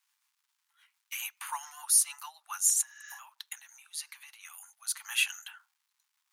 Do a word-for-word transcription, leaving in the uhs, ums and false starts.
A promo single was sent out and a music video was commissioned.